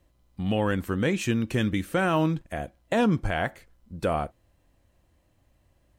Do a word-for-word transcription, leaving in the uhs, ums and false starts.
More information can be found at m pac dot